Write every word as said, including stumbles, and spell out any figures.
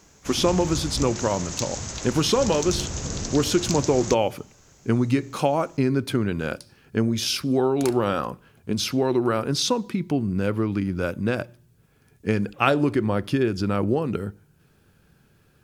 For some of us, it's no problem at all. And for some of us, we're a six-month-old dolphin, and we get caught in the tuna net, and we swirl around and swirl around. And some people never leave that net. And I look at my kids, and I wonder,